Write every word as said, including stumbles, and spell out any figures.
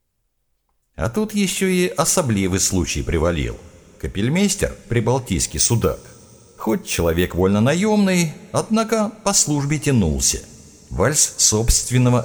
А тут еще и особливый случай привалил. Капельмейстер, прибалтийский судак, хоть человек вольно наемный, однако по службе тянулся. Вальс собственного